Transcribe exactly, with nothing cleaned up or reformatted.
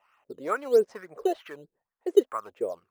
but the only relative in question is his brother John.